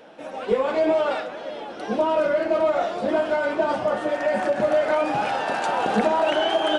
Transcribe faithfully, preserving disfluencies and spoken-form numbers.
ಈ ವಗೇಮ ಕುಮಾರ ವೇಣುಗೋಪಾಲ ಶ್ರೀಲಂಕಾ ಇಂದ ಪಕ್ಷ ದೇಶ ಪುಲೇಗಂ ಕುಮಾರ